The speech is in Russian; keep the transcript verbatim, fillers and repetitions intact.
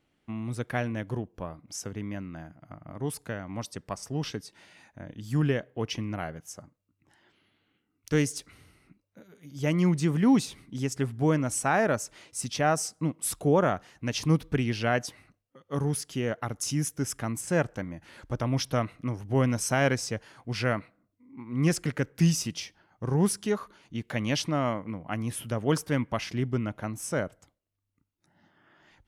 Музыкальная группа современная, русская, можете послушать. Юле очень нравится. То есть я не удивлюсь, если в Буэнос-Айрес сейчас, ну, скоро начнут приезжать русские артисты с концертами, потому что, ну, в Буэнос-Айресе уже несколько тысяч русских, и, конечно, ну, они с удовольствием пошли бы на концерт.